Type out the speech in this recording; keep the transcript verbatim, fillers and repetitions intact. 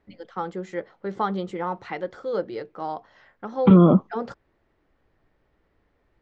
那个汤就是会放进去，然后排的特别高，然后嗯然后特